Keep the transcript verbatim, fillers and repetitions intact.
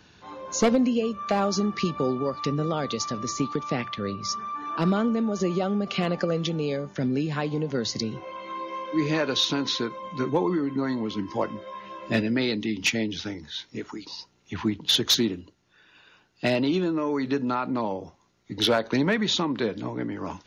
seventy-eight thousand people worked in the largest of the secret factories. Among them was a young mechanical engineer from Lehigh University. We had a sense that, that what we were doing was important, and it may indeed change things if we, if we succeeded. And even though we did not know exactly, maybe some did, don't get me wrong,